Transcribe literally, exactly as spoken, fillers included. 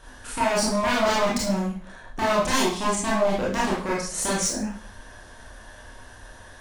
falls more lower to me, but I'll bet he's done it with better chords to censor.